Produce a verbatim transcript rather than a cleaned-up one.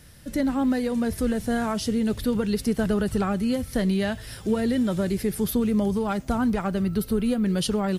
عامة يوم الثلاثاء عشرين أكتوبر لافتتاح دورة العادية الثانية وللنظر في الفصول موضوع الطعن بعدم الدستورية من مشروع